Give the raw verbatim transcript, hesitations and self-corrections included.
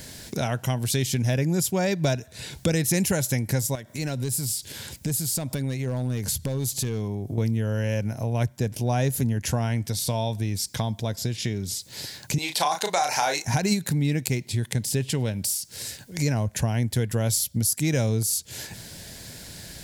our conversation heading this way, but but it's interesting because, like, you know, this is this is something that you're only exposed to when you're in elected life and you're trying to solve these complex issues. Can you talk about how how do you communicate to your constituents, you know, trying to address mosquitoes?